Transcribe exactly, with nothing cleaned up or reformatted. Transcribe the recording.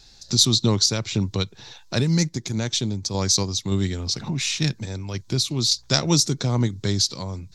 this was no exception, but I didn't make the connection until I saw this movie and I was like, oh shit, man, like this was that was the comic based on